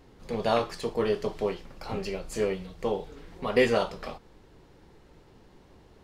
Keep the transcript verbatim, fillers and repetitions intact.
でもダークチョコレートっぽい感じが強いのと、まあ、レザーとか